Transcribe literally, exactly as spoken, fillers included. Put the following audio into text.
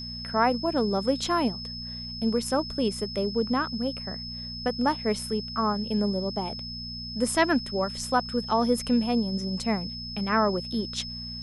cried, "What a lovely child!" and were so pleased that they would not wake her, but let her sleep on in the little bed. The seventh dwarf slept with all his companions in turn, an hour with each,